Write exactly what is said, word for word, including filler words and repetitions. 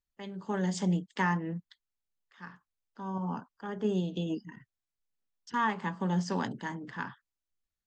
เป็นคนละชนิดกันค่ะก็ก็ดีดีค่ะใช่ค่ะคนละส่วนกันค่ะ